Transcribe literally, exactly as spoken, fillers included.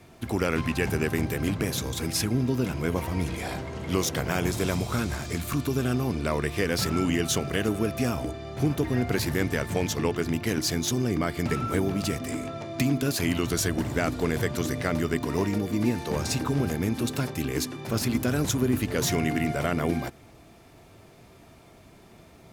Circular el billete de veinte mil pesos, el segundo de la nueva familia. Los canales de la mojana, el fruto del anón, la orejera cenú y el sombrero vuelteado, junto con el presidente Alfonso López Miquelsen, son la imagen del nuevo billete. Tintas e hilos de seguridad con efectos de cambio de color y movimiento, así como elementos táctiles, facilitarán su verificación y brindarán aún más